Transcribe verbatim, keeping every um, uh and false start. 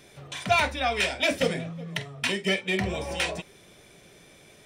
Start it away. Listen to me. Me get the no seat.